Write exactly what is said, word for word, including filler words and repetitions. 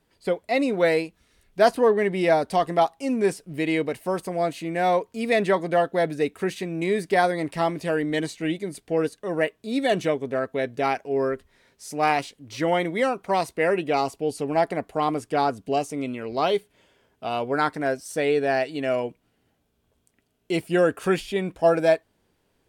So anyway, that's what we're going to be uh, talking about in this video. But first, I want you to know, Evangelical Dark Web is a Christian news gathering and commentary ministry. You can support us over at evangelical dark web dot org slash join. We aren't prosperity gospel, so we're not going to promise God's blessing in your life. Uh, we're not going to say that, you know, if you're a Christian, part of that